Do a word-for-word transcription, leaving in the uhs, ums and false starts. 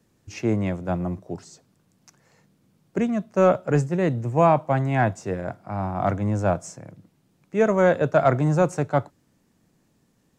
учения в данном курсе. Принято разделять два понятия а, организации. Первое — это организация как